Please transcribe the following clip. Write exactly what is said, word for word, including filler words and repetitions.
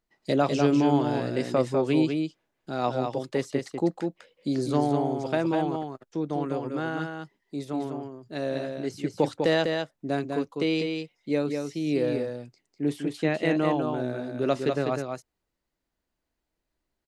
Et largement euh, les favoris à remporter cette coupe. Ils ont vraiment tout dans leurs mains. Ils ont euh, les supporters d'un côté. Il y a aussi euh, le soutien énorme de la fédération.